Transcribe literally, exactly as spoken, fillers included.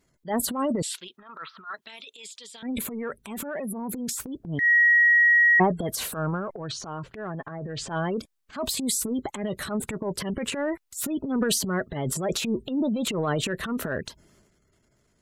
That's why the Sleep Number Smart Bed is designed for your ever-evolving sleep needs. A bed that's firmer or softer on either side helps you sleep at a comfortable temperature. Sleep Number Smart Beds let you individualize your comfort.